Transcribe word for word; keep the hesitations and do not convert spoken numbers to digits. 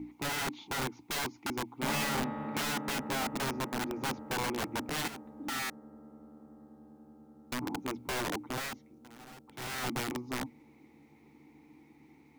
tanecznych z Polski, z Ukrainy. Kreatywna impreza będzie zespół Legitarak. Zespół ukraiński, znany w Ukrainie bardzo.